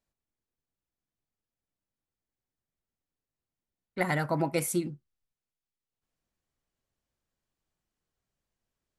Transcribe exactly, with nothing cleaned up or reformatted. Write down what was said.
Claro, como que sí.